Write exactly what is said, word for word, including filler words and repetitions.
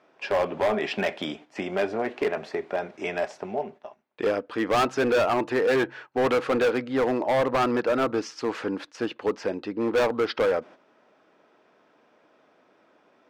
csatban, és neki címezve, hogy kérem szépen, én ezt mondtam. Der Privatsender R T L wurde von der Regierung Orbán mit einer bis zu fünfzig-prozentigen Werbesteuer